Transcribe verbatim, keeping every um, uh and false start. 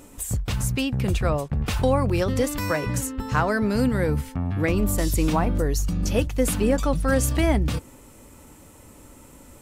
speed control, four-wheel disc brakes, power moonroof, rain-sensing wipers. Take this vehicle for a spin.